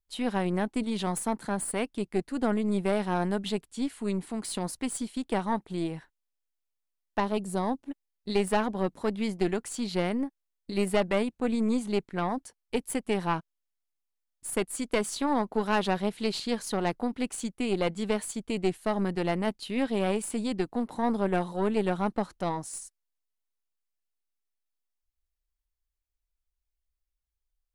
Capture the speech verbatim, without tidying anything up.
a une intelligence intrinsèque et que tout dans l'univers a un objectif ou une fonction spécifique à remplir. Par exemple, les arbres produisent de l'oxygène, les abeilles pollinisent les plantes, et cetera. Cette citation encourage à réfléchir sur la complexité et la diversité des formes de la nature et à essayer de comprendre leur rôle et leur importance.